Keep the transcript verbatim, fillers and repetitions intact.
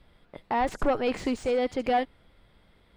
Ask what makes me say that again.